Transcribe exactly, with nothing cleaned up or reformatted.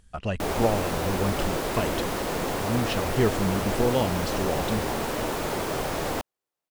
Not like brawling or one to fight. You shall hear from me before long, Mister Walton.